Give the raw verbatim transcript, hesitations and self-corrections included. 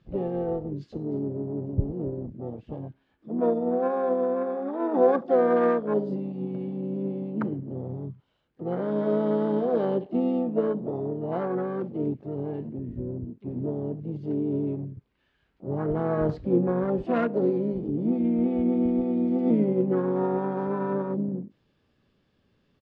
Voilà ce qui m'a chagrine.